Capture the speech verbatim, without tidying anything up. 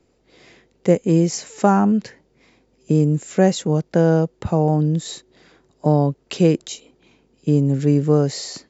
that is farmed in freshwater ponds or caged in rivers.